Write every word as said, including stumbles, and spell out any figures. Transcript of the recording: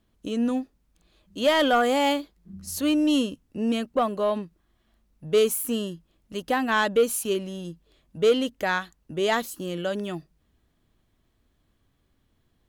Inu yeloye swimi miekpongom besin likianga besieli belika beyafien lonyo.